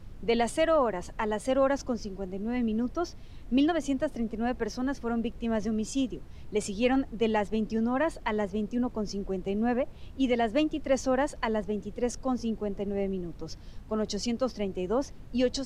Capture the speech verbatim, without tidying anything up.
De las cero horas a las cero horas con cincuenta y nueve minutos, mil novecientas treinta y nueve personas fueron víctimas de homicidio. Le siguieron de las veintiuna horas a las veintiuna con cincuenta y nueve y de las veintitrés horas a las veintitrés con cincuenta y nueve minutos, con ochocientos treinta y dos y ochocientos